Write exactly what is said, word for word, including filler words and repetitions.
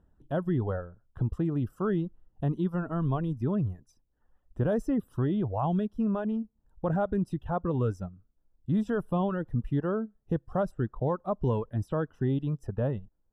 everywhere, completely free, and even earn money doing it. Did I say free while making money? What happened to capitalism? Use your phone or computer, hit press record, upload, and start creating today.